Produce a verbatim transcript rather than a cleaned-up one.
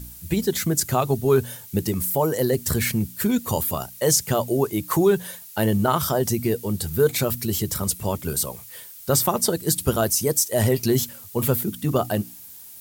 bietet Schmitz Cargo Bull mit dem vollelektrischen Kühlkoffer S K O E-Cool eine nachhaltige und wirtschaftliche Transportlösung. Das Fahrzeug ist bereits jetzt erhältlich und verfügt über ein